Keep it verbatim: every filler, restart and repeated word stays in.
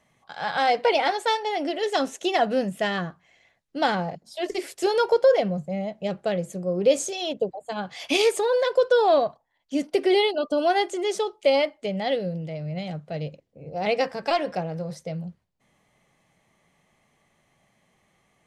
あ、あやっぱりあのさんがねグルーさんを好きな分さ、まあ、正直普通のことでもね、やっぱりすごい嬉しいとかさ、えーそんなことを言ってくれるの友達でしょってってなるんだよね、やっぱり。あれがかかるからどうしても。